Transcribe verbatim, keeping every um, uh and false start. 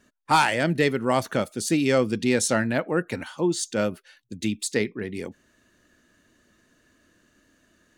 Hi, I'm David Rothkopf, the C E O of the D S R Network and host of the Deep State Radio.